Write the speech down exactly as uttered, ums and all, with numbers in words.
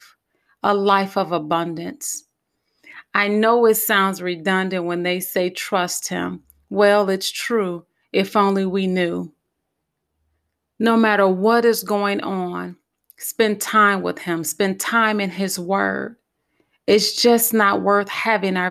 a life of abundance. I know it sounds redundant when they say trust him. Well, it's true, if only we knew. No matter what is going on, spend time with him, spend time in his word. It's just not worth having our